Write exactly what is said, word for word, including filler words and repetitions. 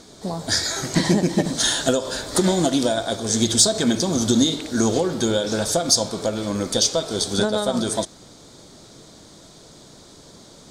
Moi. Alors, comment on arrive à, à conjuguer tout ça, puis en même temps, vous donnez le rôle de la, de la femme, ça on peut pas, on ne le cache pas, que vous êtes non, la non, femme non. de François.